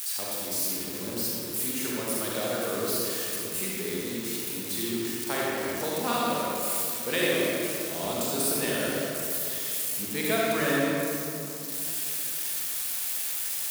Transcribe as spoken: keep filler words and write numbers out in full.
helped me see a glimpse of the future once my daughter rose from cute baby into hybrid called Papa. But anyway, on to the scenario. You pick up Bryn.